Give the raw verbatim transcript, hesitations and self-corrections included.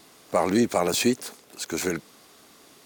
par lui par la suite, parce que je vais le